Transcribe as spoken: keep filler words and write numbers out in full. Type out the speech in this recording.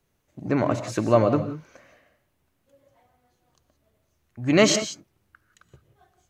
Değil mi? Açıkçası bulamadım. Güneş